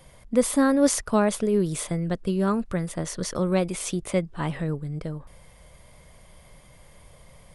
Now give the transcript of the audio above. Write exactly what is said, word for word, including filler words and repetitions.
The sun was scarcely risen, but the young princess was already seated by her window.